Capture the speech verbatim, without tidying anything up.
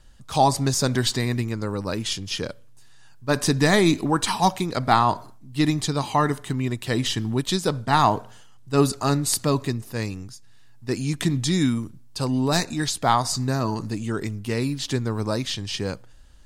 cause misunderstanding in the relationship. But today we're talking about getting to the heart of communication, which is about those unspoken things that you can do to let your spouse know that you're engaged in the relationship,